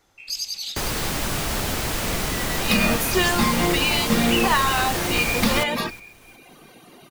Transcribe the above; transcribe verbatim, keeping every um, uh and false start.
To be happy with